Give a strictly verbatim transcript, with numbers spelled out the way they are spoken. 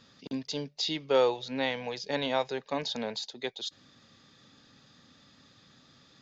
in Tim Tebow's name with any other consonants to get a